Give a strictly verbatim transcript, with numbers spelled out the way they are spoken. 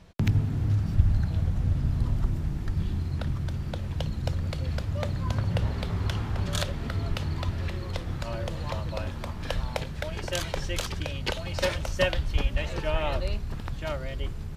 twenty-seven sixteen, twenty-seven seventeen. Nice job. Good job, Randy.